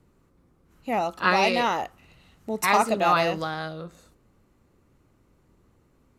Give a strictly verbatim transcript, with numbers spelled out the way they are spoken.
Yeah, why I, not? We'll talk as you about know, it. I love